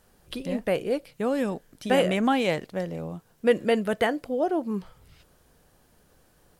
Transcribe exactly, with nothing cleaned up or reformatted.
Giv ja. en bag, ikke? Jo, jo. De bag. er med mig i alt, hvad jeg laver. Men, men hvordan bruger du dem?